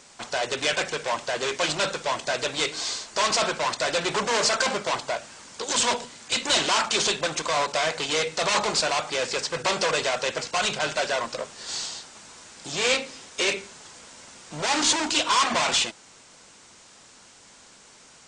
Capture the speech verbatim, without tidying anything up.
पहुंचता है, जब ये अटक पे पहुंचता है, जब ये पंजनत पे पहुंचता है, जब ये तौंसा पे पहुंचता है, जब ये गुड्डू और सक्कर पे पहुंचता है, तो उस वक्त इतने लाख की उसे बन चुका होता है कि ये एक तबाहकुन सैलाब की हैसियत से बंद तोड़े जाते हैं, फिर पानी फैलता है चारों तरफ। ये एक मानसून की आम बारिशें